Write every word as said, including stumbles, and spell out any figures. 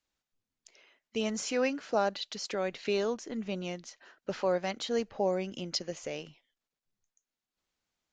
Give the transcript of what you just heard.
The ensuing flood destroyed fields and vineyards before eventually pouring into the sea.